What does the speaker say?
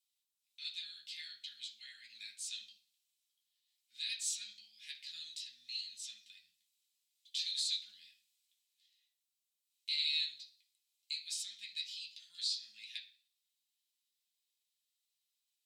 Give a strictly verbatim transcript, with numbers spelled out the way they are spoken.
other characters wearing that symbol. That symbol had come to mean something to Superman. And it was something that he personally had